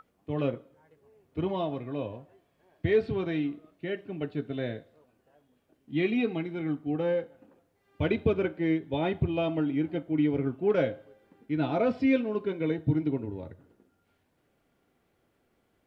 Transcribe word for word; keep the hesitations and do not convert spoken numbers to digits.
தோழர் திருமாவர்களோ பேசுவதை கேட்கும் பட்சத்தில் எளிய மனிதர்கள் கூட, படிப்பதற்கு வாய்ப்பில்லாமல் இருக்கக்கூடியவர்கள் கூட இந்த அரசியல் நுணுக்கங்களை புரிந்து கொண்டு விடுவார்கள்.